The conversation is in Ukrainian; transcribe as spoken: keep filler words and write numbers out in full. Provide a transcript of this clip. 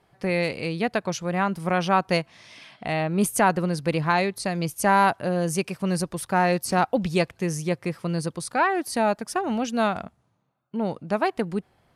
Є також варіант вражати місця, де вони зберігаються, місця, з яких вони запускаються, об'єкти, з яких вони запускаються. Так само можна, ну, давайте будь